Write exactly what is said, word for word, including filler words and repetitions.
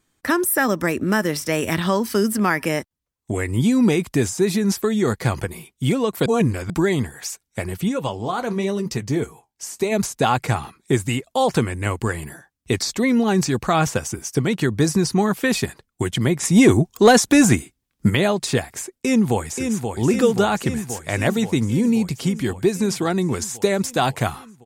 Come celebrate Mother's Day at Whole Foods Market. When you make decisions for your company, you look for no-brainers. And if you have a lot of mailing to do, Stamps dot com is the ultimate no-brainer. It streamlines your processes to make your business more efficient, which makes you less busy. Mail checks, invoices, Invoice, legal invoice, documents, invoice, and everything invoice, you need to keep invoice, your business running with Stamps dot com.